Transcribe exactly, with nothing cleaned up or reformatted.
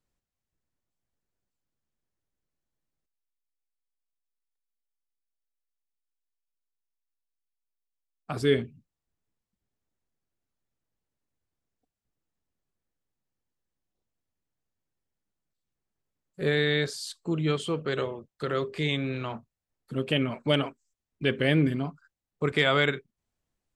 Así. Es curioso, pero creo que no. Creo que no. Bueno, depende, ¿no? Porque, a ver,